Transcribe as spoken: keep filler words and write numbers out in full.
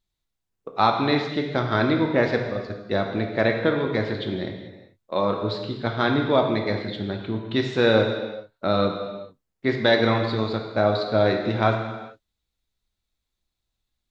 तो आपने इसकी कहानी को कैसे प्रोसेस किया, आपने कैरेक्टर को कैसे चुने और उसकी कहानी को आपने कैसे चुना, क्यों, किस अ, किस बैकग्राउंड से हो सकता है उसका इतिहास।